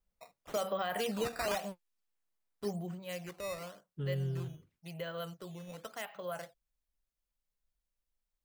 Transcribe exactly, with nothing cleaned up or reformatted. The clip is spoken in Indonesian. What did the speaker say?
suatu hari dia kayak tubuhnya gitu loh, dan hmm. di dalam tubuhnya itu kayak keluar